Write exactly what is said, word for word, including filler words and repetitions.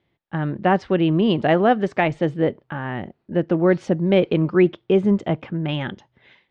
Um, that's what he means. I love this guy says that uh, that the word submit in Greek isn't a command.